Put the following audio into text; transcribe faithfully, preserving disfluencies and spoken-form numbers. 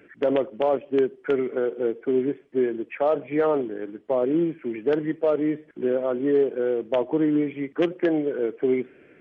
دمک باش د پر تروریست ل چارجیان ل پاریس و دربی پاریس ل علی باکوری ویجی گرتن تروریست